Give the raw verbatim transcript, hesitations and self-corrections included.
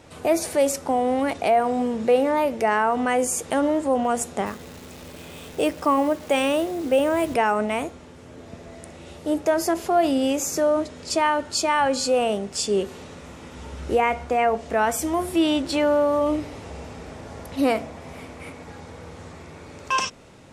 Esse facecam é um bem legal, mas eu não vou mostrar. E como tem, bem legal, né? Então só foi isso. Tchau, tchau, gente. E até o próximo vídeo.